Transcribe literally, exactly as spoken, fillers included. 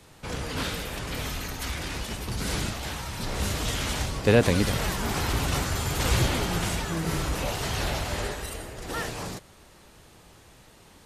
等一下，等一等。